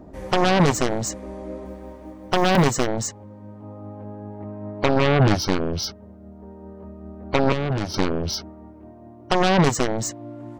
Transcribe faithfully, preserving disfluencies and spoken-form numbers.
Alarmisms. Alarmisms. Alarmisms. Alarmisms. Alarmisms.